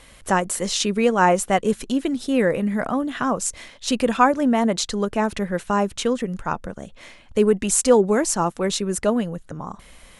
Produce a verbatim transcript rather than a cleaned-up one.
Besides, she realized that if even here in her own house she could hardly manage to look after her five children properly, they would be still worse off where she was going with them all.